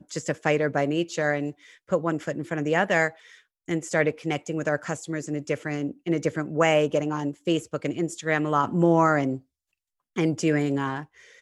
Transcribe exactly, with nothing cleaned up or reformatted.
just a fighter by nature and put one foot in front of the other and started connecting with our customers in a different, in a different way, getting on Facebook and Instagram a lot more and, and doing, uh,